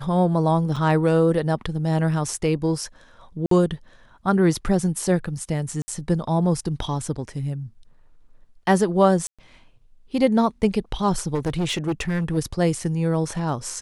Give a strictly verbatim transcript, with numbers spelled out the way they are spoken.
home along the high road and up to the manor house stables would, under his present circumstances, have been almost impossible to him. As it was, he did not think it possible that he should return to his place in the Earl's house.